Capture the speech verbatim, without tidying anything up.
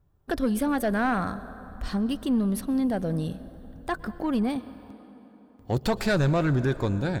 그러니까 더 이상하잖아. 방귀 낀 놈이 섞는다더니 딱 그 꼴이네. 어떻게 해야 내 말을 믿을 건데?